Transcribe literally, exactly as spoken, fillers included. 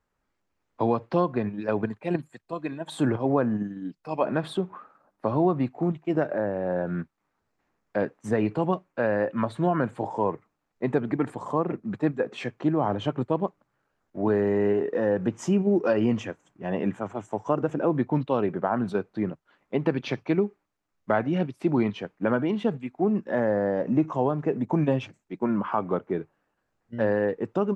هو الطاجن، لو بنتكلم في الطاجن نفسه اللي هو الطبق نفسه، فهو بيكون كده آم، آه، زي طبق آه، مصنوع من الفخار. انت بتجيب الفخار، بتبدأ تشكله على شكل طبق، وبتسيبه ينشف. يعني الف- الفخار ده في الاول بيكون طري، بيبقى عامل زي الطينه. انت بتشكله، بعديها بتسيبه ينشف. لما بينشف بيكون آه ليه قوام كده، بيكون ناشف، بيكون محجر كده. مم. آه الطاجن